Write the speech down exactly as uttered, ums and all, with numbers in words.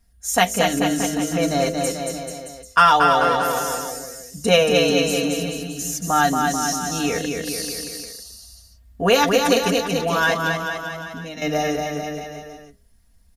seconds, minutes, hours, days, months, years. We have to take it one minute at a time.